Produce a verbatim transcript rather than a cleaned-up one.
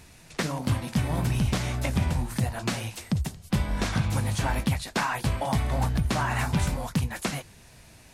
Know when you want me, every move that I make. When I try to catch your eye, you're off on the flight. How much more can I take?